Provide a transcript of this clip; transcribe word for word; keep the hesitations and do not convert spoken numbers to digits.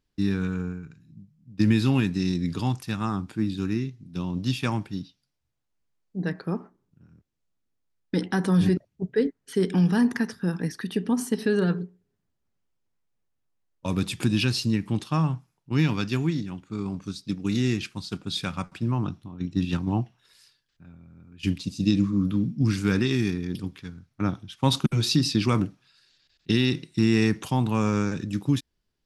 et, euh, des maisons et des, des grands terrains un peu isolés dans différents pays. D'accord. Mais attends, je vais te couper. C'est en vingt-quatre heures. Est-ce que tu penses que c'est faisable? Oh, bah, tu peux déjà signer le contrat, hein. Oui, on va dire oui. On peut, on peut se débrouiller. Et je pense que ça peut se faire rapidement maintenant avec des virements. Euh, j'ai une petite idée d'où, d'où- où je veux aller. Et donc, euh, voilà. Je pense que aussi, c'est jouable. Et, et prendre, euh, du coup,